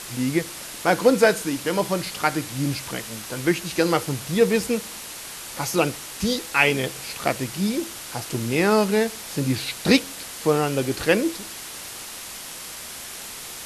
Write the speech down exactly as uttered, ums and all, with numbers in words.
liege. Mal grundsätzlich, wenn wir von Strategien sprechen, dann möchte ich gerne mal von dir wissen, hast du dann die eine Strategie, hast du mehrere, sind die strikt voneinander getrennt?